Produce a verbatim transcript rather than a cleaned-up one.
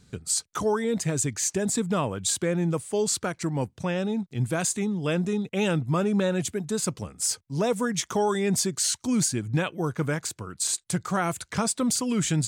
Corient has extensive knowledge spanning the full spectrum of planning, investing, lending, and money management disciplines. Leverage Corient's exclusive network of experts to craft custom solutions